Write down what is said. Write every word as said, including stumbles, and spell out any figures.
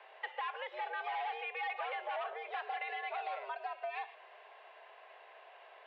Establish करना पड़ेगा CBI को, ये सब कस्टडी लेने के लिए मर जाते हैं।